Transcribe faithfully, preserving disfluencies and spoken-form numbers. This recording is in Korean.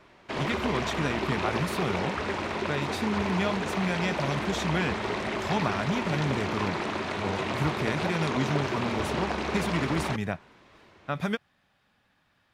이게 그 원칙이다 이렇게 말을 했어요. 그러니까 이 친명 성향의 당원 표심을 더 많이 반영되도록 뭐 그렇게 하려는 의중을 담은 것으로 해석이 되고 있습니다. 아, 반면